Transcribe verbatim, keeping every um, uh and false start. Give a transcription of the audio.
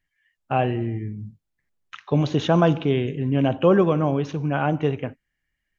al, ¿cómo se llama el que, el neonatólogo? No, ese es una antes de que,